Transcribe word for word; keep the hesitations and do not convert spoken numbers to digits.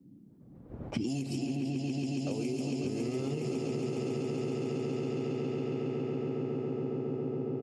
تقيل قوي.